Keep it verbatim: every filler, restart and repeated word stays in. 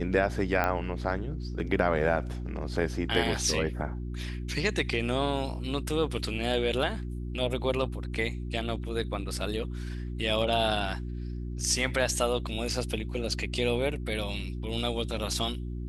de hace ya unos años, Gravedad. No sé si te Ah, gustó sí. esa. Fíjate que no, no tuve oportunidad de verla. No recuerdo por qué. Ya no pude cuando salió. Y ahora siempre ha estado como de esas películas que quiero ver, pero por una u otra razón